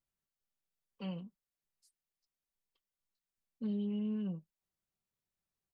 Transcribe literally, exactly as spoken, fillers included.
응. 음.